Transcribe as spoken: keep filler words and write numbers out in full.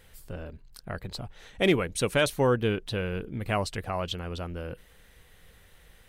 uh, Arkansas. Anyway, so fast forward to, to Macalester College, and I was on the